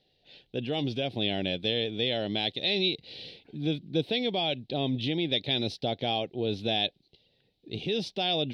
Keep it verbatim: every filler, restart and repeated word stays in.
The drums definitely aren't it. They they are immaculate. And he, the the thing about um, Jimmy that kind of stuck out was that his style of